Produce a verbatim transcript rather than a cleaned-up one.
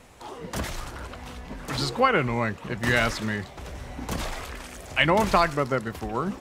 Which is quite annoying, if you ask me. I know I've talked about that before,